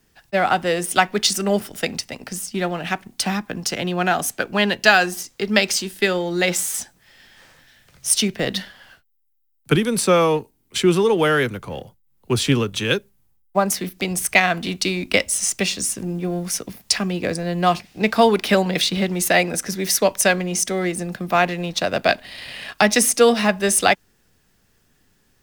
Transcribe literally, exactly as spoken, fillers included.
There are others, like, which is an awful thing to think because you don't want it happen to happen to anyone else. But when it does, it makes you feel less stupid. But even so, she was a little wary of Nicole. Was she legit? Once we've been scammed, you do get suspicious and your sort of tummy goes in a knot. Nicole would kill me if she heard me saying this because we've swapped so many stories and confided in each other. But I just still have this, like,